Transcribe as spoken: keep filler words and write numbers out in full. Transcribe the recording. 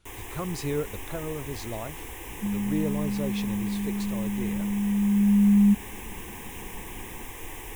He comes here at the peril of his life, the realisation of his fixed idea.